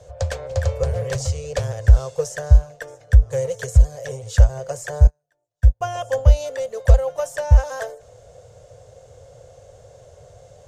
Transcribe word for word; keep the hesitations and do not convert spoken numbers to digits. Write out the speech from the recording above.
Farshi na na kusa, kar ki sa in sha ƙasa. Babu mai mini kwarkwasa.